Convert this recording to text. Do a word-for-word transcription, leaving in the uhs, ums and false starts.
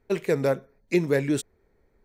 के अंदर इन वैल्यूज